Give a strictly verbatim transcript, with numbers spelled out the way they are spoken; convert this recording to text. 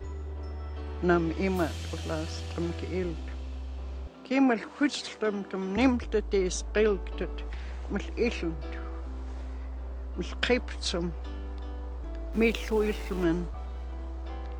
Nam ima tulas tam kiild. Kimal hustum tam nimte des bildet mal ilund. Mal kipsum. Mil huilmen.